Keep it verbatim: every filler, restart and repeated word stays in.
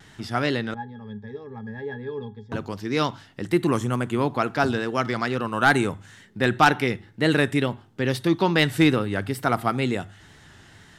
Isabel en el año noventa y dos, la medalla de oro que se le concedió, el título, si no me equivoco, alcalde de Guardia Mayor Honorario del Parque del Retiro, pero estoy convencido, y aquí está la familia,